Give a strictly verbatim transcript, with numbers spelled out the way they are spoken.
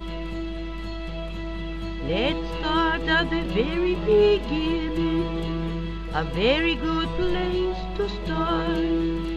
Let's start at the very beginning, a very good place to start.